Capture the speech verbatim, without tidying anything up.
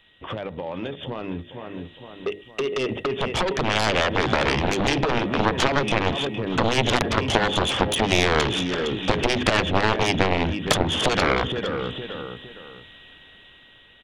incredible. And this one, this one, this one it, it, it's a poke in the eye to everybody. I mean, we've been, the Republicans believed in proposals for two years that these guys weren't even consider